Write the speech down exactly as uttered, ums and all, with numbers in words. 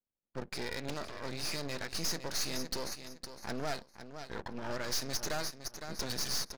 porque en un origen era quince por ciento anual, pero como ahora es semestral, entonces es